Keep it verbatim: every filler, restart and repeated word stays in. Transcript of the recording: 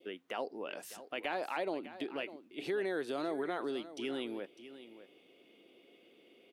really dealt with. Like I, I don't like, do, like here in Arizona, we're not really dealing with